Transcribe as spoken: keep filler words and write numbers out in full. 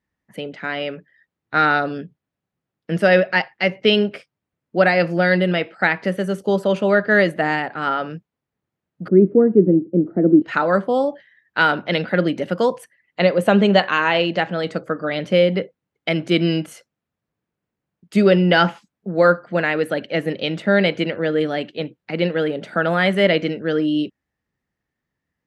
same time. Um, and so I, I, I think what I have learned in my practice as a school social worker is that um, grief work is in, incredibly powerful um, and incredibly difficult. And it was something that I definitely took for granted and didn't do enough work when I was like as an intern. It didn't really like, in, I didn't really internalize it. I didn't really